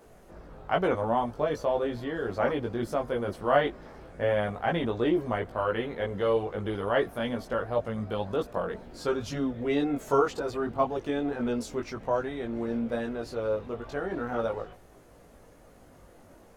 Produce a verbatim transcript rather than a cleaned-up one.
I've been in the wrong place all these years. I need to do something that's right, and I need to leave my party and go and do the right thing and start helping build this party. So did you win first as a Republican and then switch your party and win then as a Libertarian, or how did that work?